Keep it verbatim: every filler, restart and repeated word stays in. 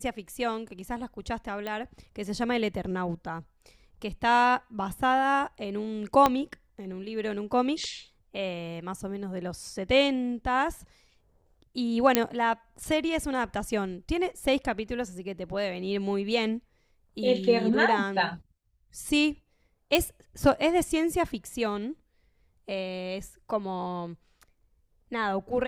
ciencia ficción, que quizás la escuchaste hablar, que se llama El Eternauta, que está basada en un cómic, en un libro, en un cómic, eh, más o menos de los setentas. Y bueno, la serie es una adaptación. Tiene seis capítulos, así que te puede venir muy bien. Y Eternauta. Duran... Sí, es, so, es de ciencia ficción. Eh, es como... Nada, ocurre